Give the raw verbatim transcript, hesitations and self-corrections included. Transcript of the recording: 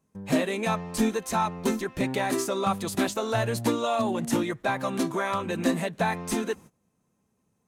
Heading up to the top with your pickaxe aloft, you'll smash the letters below until you're back on the ground, and then head back to the